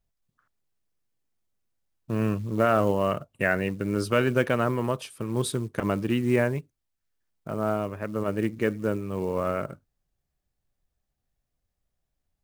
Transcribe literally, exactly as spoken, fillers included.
امم لا هو يعني بالنسبة لي ده كان أهم ماتش في الموسم كمدريدي يعني. أنا بحب مدريد جدا و